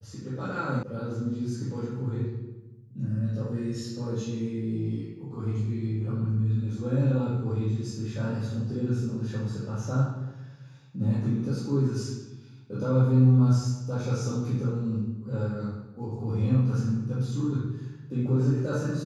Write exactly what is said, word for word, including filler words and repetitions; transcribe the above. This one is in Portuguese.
se preparar para as medidas que pode ocorrer. Né, talvez pode ocorrer de virar uma Venezuela, ocorrer de eles fecharem as fronteiras e não deixar você passar, né, tem muitas coisas. Eu estava vendo umas taxação que estão, hã, ocorrendo, está sendo muito absurda, tem coisa que está sendo